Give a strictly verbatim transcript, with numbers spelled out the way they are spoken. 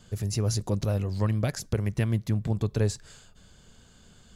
defensivas en contra de los running backs. Permitían veintiuno punto tres